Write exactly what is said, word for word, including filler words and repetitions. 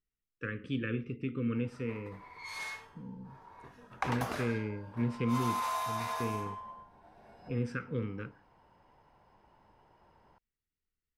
tranquila, ¿viste? Estoy como en ese, en ese, en ese mood, en, ese, en esa onda.